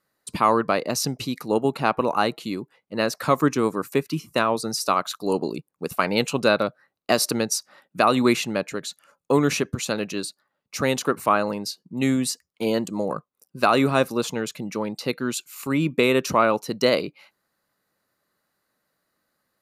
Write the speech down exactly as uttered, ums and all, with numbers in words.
It's powered by S and P Global Capital I Q and has coverage of over fifty thousand stocks globally with financial data, estimates, valuation metrics, ownership percentages, transcript filings, news, and more. ValueHive listeners can join Ticker's free beta trial today